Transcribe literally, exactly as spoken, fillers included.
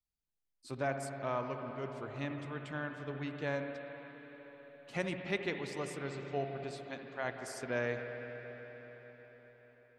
So that's uh, looking good for him to return for the weekend. Kenny Pickett was listed as a full participant in practice today.